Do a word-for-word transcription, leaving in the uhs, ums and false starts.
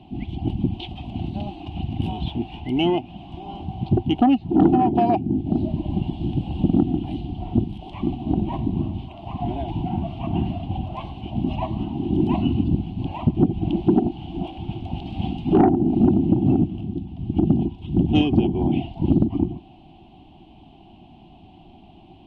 Noah, you coming? Come on, fella. There's a boy.